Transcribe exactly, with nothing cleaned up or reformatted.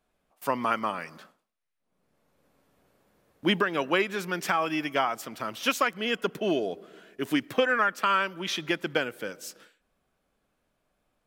from my mind. We bring a wages mentality to God sometimes. Just like me at the pool. If we put in our time, we should get the benefits.